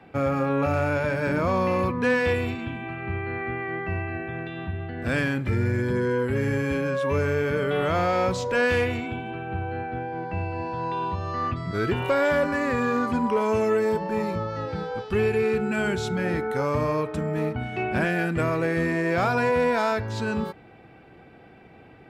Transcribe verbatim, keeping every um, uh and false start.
Lie all day, and here is where I'll stay. But if I live and glory be, a pretty nurse may call to me, and ollie, ollie, oxen.